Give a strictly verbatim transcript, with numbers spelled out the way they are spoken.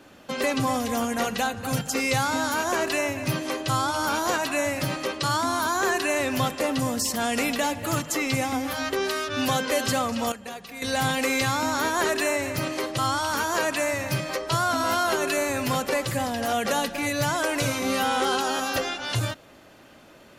मरण डाकुची आरे आरे आरे मते मशाणी डाकुची आ मते जम डाकिलाणी आरे आरे आरे मते काळ डाकिलाणी आ।